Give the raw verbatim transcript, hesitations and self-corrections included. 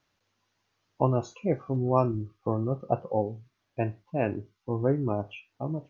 On a scale from one for not at all and ten for very much, how much